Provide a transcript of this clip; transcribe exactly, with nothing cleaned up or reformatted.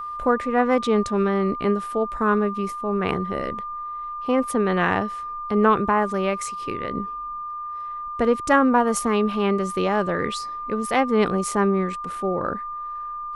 Portrait of a gentleman in the full prime of youthful manhood, handsome enough, and not badly executed. But if done by the same hand as the others, it was evidently some years before.